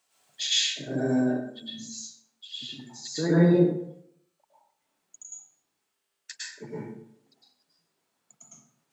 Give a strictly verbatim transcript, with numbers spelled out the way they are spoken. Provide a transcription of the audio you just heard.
share, just share the screen.